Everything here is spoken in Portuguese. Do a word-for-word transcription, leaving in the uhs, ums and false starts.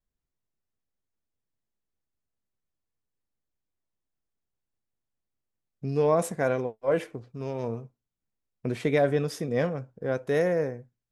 Nossa, cara, lógico. No... Quando eu cheguei a ver no cinema, eu até